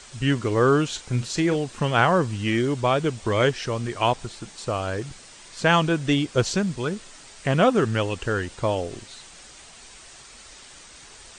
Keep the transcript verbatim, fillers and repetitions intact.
Buglers, concealed from our view by the brush on the opposite side, sounded the assembly and other military calls.